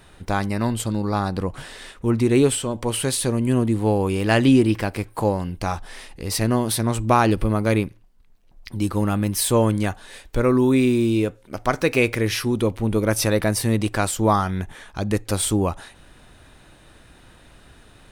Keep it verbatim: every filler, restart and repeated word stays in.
montagna, non sono un ladro, vuol dire io so, posso essere ognuno di voi, è la lirica che conta, e se, no, se non sbaglio poi magari dico una menzogna, però lui, a parte che è cresciuto appunto grazie alle canzoni di K one, a detta sua,